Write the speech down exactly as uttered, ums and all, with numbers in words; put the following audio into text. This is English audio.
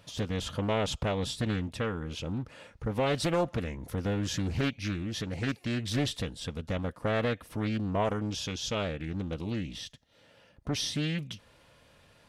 So this Hamas-Palestinian terrorism provides an opening for those who hate Jews and hate the existence of a democratic, free, modern society in the Middle East. Perceived